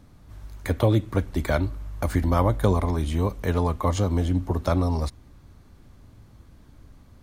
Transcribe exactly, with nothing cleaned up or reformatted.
Catòlic practicant, afirmava que la religió era la cosa més important en la